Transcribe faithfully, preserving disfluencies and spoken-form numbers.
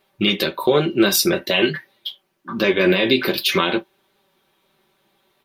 Ni tako nasmeten, da ga ne bi krčmar